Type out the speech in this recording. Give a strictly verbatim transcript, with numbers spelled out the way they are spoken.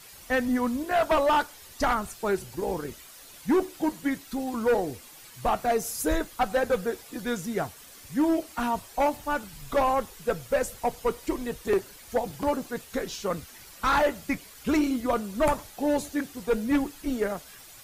and you never lack chance for his glory. You could be too low, but I say at the end of the, this year, you have offered God the best opportunity for glorification. I declare you are not closing to the new year